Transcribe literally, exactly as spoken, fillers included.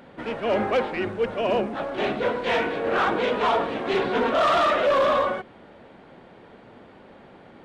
Идем большим путем. Навстречу встречи, к нам идем, и пишем историю.